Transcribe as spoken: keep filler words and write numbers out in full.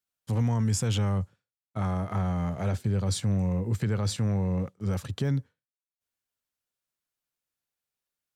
vraiment un message à, à, à, à la fédération, euh, aux fédérations euh, africaines.